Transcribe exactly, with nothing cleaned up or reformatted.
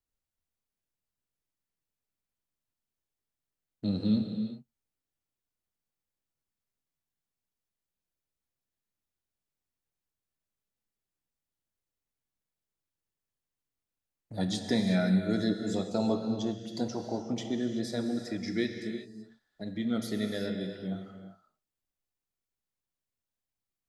Hı hı. Ya cidden yani böyle uzaktan bakınca cidden çok korkunç geliyor. Bir de sen bunu tecrübe ettin. Hani bilmiyorum seni neler bekliyor.